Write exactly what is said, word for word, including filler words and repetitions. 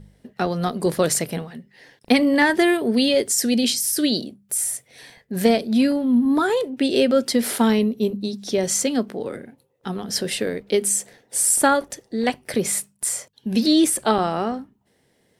I will not go for a second one. Another weird Swedish sweets that you might be able to find in IKEA Singapore. I'm not so sure. It's salt lakrits. These are